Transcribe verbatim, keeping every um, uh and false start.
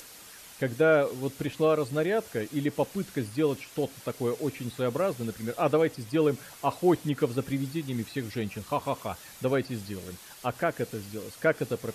Когда вот пришла разнарядка или попытка сделать что-то такое очень своеобразное, например, а давайте сделаем охотников за привидениями всех женщин, ха-ха-ха, давайте сделаем. А как это сделать? Как это прописать?